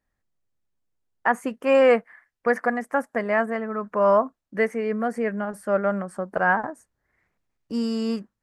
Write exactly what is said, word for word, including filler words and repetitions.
Así que, pues con estas peleas del grupo, decidimos irnos solo nosotras y